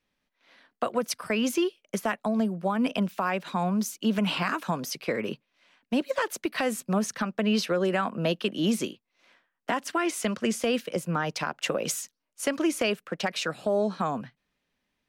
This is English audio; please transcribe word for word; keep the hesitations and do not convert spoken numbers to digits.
But what's crazy is that only one in five homes even have home security. Maybe that's because most companies really don't make it easy. That's why SimpliSafe is my top choice. SimpliSafe protects your whole home.